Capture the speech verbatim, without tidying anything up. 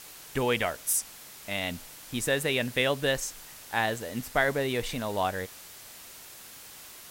Doi darts. And he says they unveiled this as inspired by the Yoshino lottery.